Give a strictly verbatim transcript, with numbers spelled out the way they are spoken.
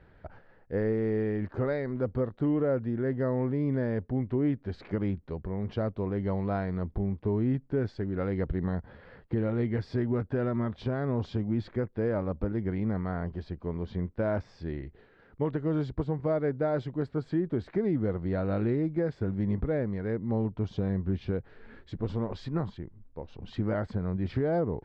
E il claim d'apertura di legaonline punto it, scritto, pronunciato legaonline punto it, segui la Lega prima che la Lega segua te alla Marciano o seguisca te alla Pellegrina, ma anche secondo sintassi. Molte cose si possono fare da su questo sito, iscrivervi alla Lega Salvini Premier, è molto semplice, si possono, sì, no, si possono, si versano dieci euro,